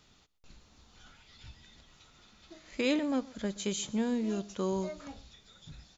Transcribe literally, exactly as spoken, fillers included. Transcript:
фильмы про чечню ютуб